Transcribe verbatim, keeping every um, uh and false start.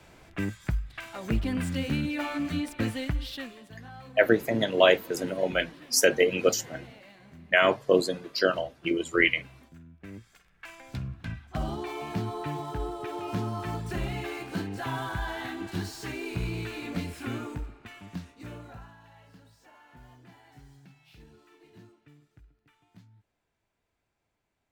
We can stay on these positions. Everything in life is an omen, said the Englishman, now closing the journal he was reading. Oh, take the time to see me through. Your eyes of sadness.